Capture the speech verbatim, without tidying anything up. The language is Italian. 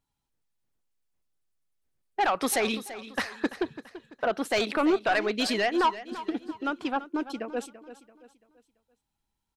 Però tu sei, tu sei, però tu sei il conduttore, vuoi decidere? No, non ti, va, non ti do questo.